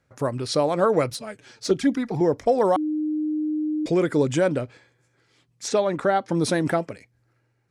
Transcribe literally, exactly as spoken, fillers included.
from to sell on her website. So two people who are polarized political agenda selling crap from the same company.